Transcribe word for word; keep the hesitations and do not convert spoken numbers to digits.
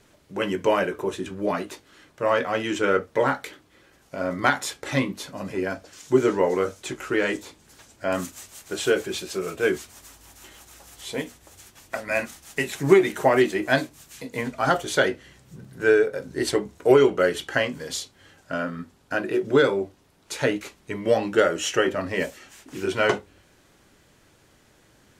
when you buy it, of course, is white, but I, I use a black uh, matte paint on here with a roller to create um, the surfaces that I do. See, and then it's really quite easy, and in, I have to say, the it's a oil-based paint, this, um, and it will take in one go straight on here. There's no